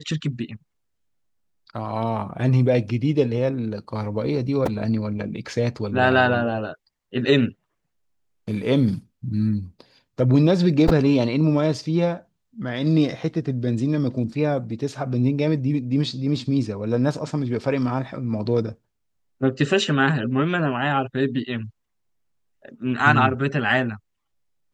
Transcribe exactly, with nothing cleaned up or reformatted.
شركه بي ام. اه، انهي بقى الجديده اللي هي الكهربائيه دي، ولا انهي، ولا الاكسات، لا ولا لا لا ولا لا لا، الام. الام؟ مم. طب والناس بتجيبها ليه؟ يعني ايه المميز فيها؟ مع ان حته البنزين لما يكون فيها بتسحب بنزين جامد، دي دي مش دي مش ميزه، ولا الناس اصلا مش بيبقى فارق معاها الح- الموضوع ده؟ ما بتفرقش معاها، المهم انا معايا عربيه بي ام من اعلى امم. عربيات العالم.